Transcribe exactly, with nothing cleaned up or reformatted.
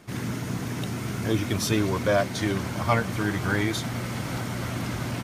As you can see, we're back to one hundred three degrees.